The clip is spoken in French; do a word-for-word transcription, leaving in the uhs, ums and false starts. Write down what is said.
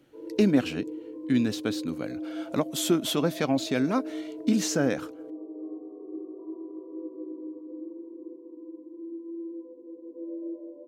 émerger une espèce nouvelle. Alors ce, ce référentiel-là, il sert